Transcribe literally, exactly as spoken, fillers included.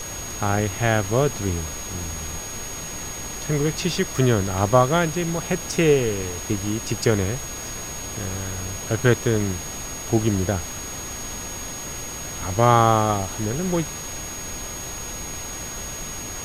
I have a dream. 음. 천구백칠십구 년 아바가 이제 뭐 해체되기 직전에 에, 발표했던 곡입니다. 아바 하면은 뭐